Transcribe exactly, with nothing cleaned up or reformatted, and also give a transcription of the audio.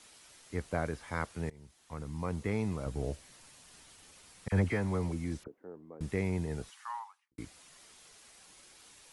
if that is happening on a mundane level. And again, when we use the term mundane in astrology,